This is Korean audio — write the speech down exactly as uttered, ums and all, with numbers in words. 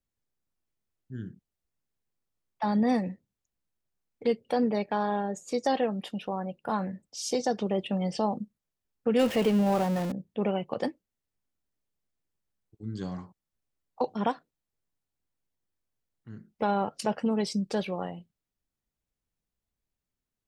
음. 나는 일단 내가 시자를 엄청 좋아하니까 시자 노래 중에서 브류 베리모어라는 노래가 있거든? 뭔지 알아. 어, 알아? 음. 나, 나 그 노래 진짜 좋아해.